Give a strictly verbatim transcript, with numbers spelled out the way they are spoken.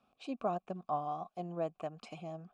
She brought them all and read them to him.